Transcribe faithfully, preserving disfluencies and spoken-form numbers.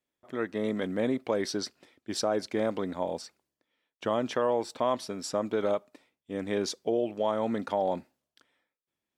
popular game in many places besides gambling halls. John Charles Thompson summed it up in his Old Wyoming column.